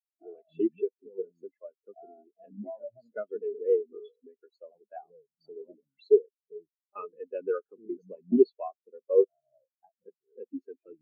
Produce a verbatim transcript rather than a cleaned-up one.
we're like shapeshifting to a centralized company, and we have discovered a way in which to make ourselves a DAO, so we're going to pursue it. Um, and then there are companies like Uniswap that are both a decentralized